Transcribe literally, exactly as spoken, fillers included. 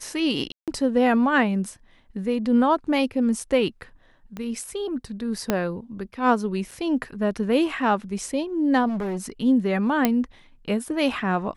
see into their minds, they do not make a mistake. They seem to do so because we think that they have the same numbers in their mind as they have